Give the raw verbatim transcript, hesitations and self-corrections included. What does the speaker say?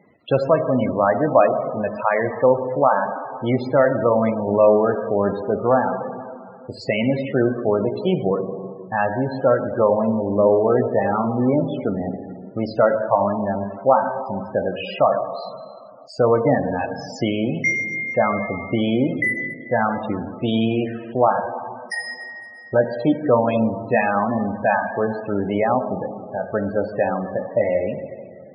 Just like when you ride your bike and the tires go flat, you start going lower towards the ground. The same is true for the keyboard. As you start going lower down the instrument, we start calling them flats instead of sharps. So again, that's C, down to B, down to B flat. Let's keep going down and backwards through the alphabet. That brings us down to A,